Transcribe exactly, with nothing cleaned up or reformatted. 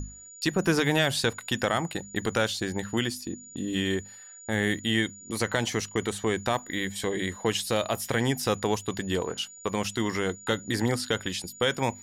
Типа ты загоняешься в какие-то рамки и пытаешься из них вылезти, и, и заканчиваешь какой-то свой этап, и все, и хочется отстраниться от того, что ты делаешь, потому что ты уже как, изменился как личность. Поэтому